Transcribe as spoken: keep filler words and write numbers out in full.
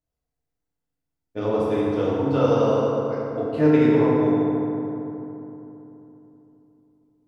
내가 봤을 때 진짜 혼자 꼭 해야 되기도 하고